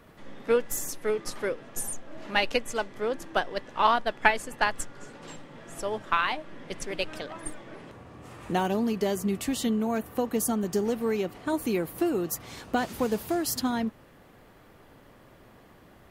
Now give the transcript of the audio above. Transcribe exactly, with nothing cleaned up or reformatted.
Fruits, fruits, fruits. My kids love fruits, but with all the prices that's so high, it's ridiculous. Not only does Nutrition North focus on the delivery of healthier foods, but for the first time,